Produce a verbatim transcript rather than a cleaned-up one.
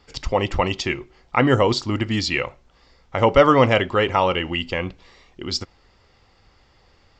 twenty twenty-two. I'm your host, Lou DeVizio. I hope everyone had a great holiday weekend. It was the